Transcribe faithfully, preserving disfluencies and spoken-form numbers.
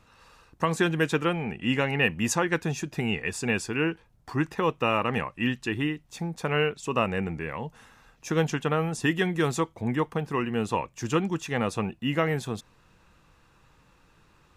프랑스 현지 매체들은 이강인의 미사일 같은 슈팅이 에스엔에스를 불태웠다라며 일제히 칭찬을 쏟아냈는데요. 최근 출전한 세 경기 연속 공격 포인트를 올리면서 주전 구축에 나선 이강인 선수